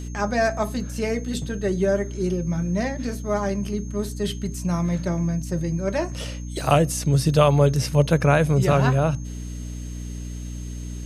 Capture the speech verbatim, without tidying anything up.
Aber offiziell bist du der Jörg Edelmann, ne? Das war eigentlich bloß der Spitzname damals ein wenig, oder? Ja, jetzt muss ich da mal das Wort ergreifen und ja. sagen, ja,